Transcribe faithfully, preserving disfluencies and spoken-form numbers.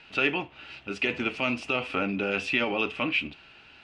table. Let's get to the fun stuff and uh, see how well it functions.